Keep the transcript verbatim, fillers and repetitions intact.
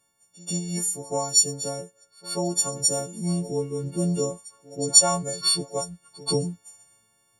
第一幅画现在收藏在英国伦敦的国家美术馆中。